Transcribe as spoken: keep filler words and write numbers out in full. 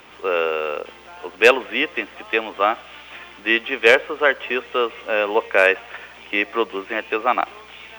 uh, os belos itens que temos lá de diversos artistas uh, locais que produzem artesanato.